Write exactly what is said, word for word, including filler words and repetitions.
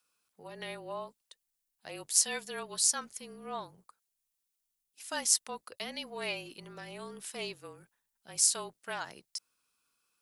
When I walked, I observed there was something wrong. If I spoke any way in my own favor, I saw pride.